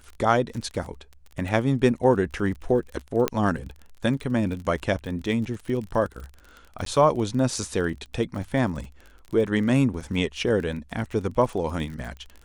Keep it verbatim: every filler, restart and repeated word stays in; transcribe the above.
guide and scout, and having been ordered to report at Fort Larned, then commanded by Captain Dangerfield Parker, I saw it was necessary to take my family, who had remained with me at Sheridan after the buffalo hunting match,